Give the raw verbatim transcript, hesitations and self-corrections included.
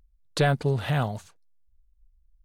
dental health.